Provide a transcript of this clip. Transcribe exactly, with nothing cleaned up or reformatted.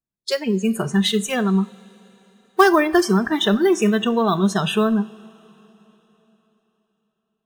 真的已经走向世界了吗？外国人都喜欢看什么类型的中国网络小说呢？